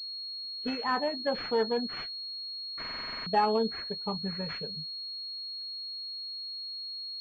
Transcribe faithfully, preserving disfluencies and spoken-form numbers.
He added the servants balanced the composition.